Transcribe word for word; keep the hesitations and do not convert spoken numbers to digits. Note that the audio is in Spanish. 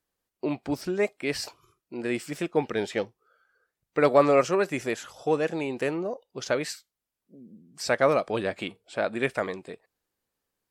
un puzzle que es de difícil comprensión. Pero cuando lo resuelves dices, joder, Nintendo, os habéis sacado la polla aquí. O sea, directamente.